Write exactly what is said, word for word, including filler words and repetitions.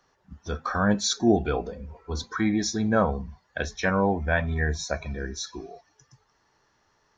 The current school building was previously known as General Vanier Secondary School.